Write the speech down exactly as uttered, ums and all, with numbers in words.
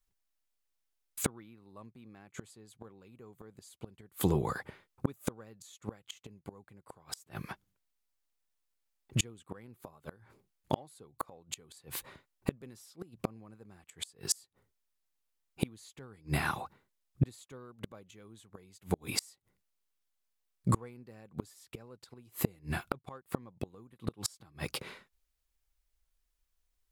Three lumpy mattresses were laid over the splintered floor, with threads stretched and broken across them. Joe's grandfather, also called Joseph, had been asleep on one of the mattresses. He was stirring now, disturbed by Joe's raised voice. Granddad was skeletally thin, apart from a bloated little stomach,